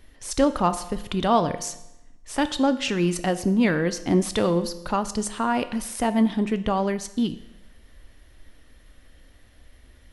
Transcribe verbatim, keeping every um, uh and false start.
still cost fifty dollars. Such luxuries as mirrors and stoves cost as high as seven hundred dollars each.